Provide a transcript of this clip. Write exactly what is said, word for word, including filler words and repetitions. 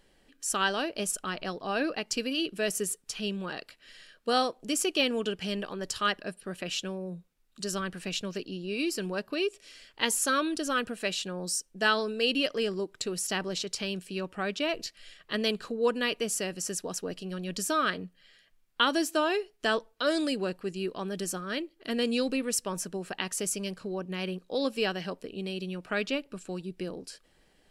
Silo, S I L O, activity versus teamwork. Well, this again will depend on the type of professional, design professional that you use and work with. As some design professionals, they'll immediately look to establish a team for your project and then coordinate their services whilst working on your design. Others, though, they'll only work with you on the design, and then you'll be responsible for accessing and coordinating all of the other help that you need in your project before you build.